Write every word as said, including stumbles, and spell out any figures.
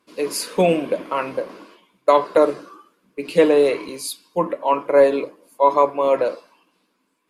Exhumed and Doctor Bickel is put on trial for her murder.